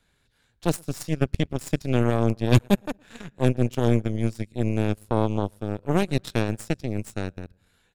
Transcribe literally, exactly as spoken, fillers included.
just to see the people sitting around you and enjoying the music in the form of a reggae chair and sitting inside that.